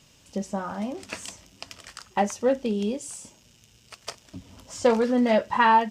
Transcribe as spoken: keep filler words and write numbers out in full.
designs. As for these, so were the notepads